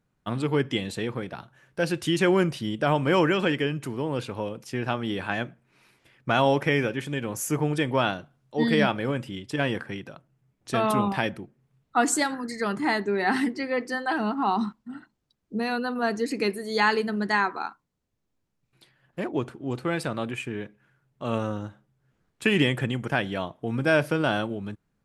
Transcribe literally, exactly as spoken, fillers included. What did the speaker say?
忙着会点谁回答，但是提一些问题，然后没有任何一个人主动的时候，其实他们也还蛮 OK 的，就是那种司空见惯，OK 啊，嗯，没问题，这样也可以的，这样这种哦，态度。好羡慕这种态度呀，这个真的很好，没有那么就是给自己压力那么大吧。哎，我突我突然想到，就是，呃，这一点肯定不太一样。我们在芬兰，我们